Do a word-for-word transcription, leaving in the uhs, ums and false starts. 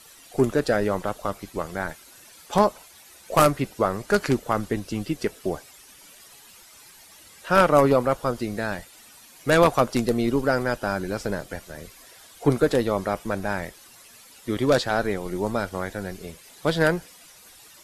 คุณก็จะยอมรับความผิดหวังได้เพราะความผิดหวังก็คือความเป็นจริงที่เจ็บปวดถ้าเรายอมรับความจริงได้แม้ว่าความจริงจะมีรูปร่างหน้าตาหรือลักษณะแบบไหนคุณก็จะยอมรับมันได้อยู่ที่ว่าช้าเร็วหรือว่ามากน้อยเท่านั้นเองเพราะฉะนั้น